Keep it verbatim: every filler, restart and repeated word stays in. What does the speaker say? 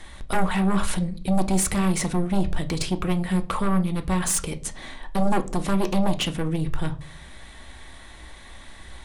Oh, how often, in the disguise of a reaper, did he bring her corn in a basket, and look the very image of a reaper.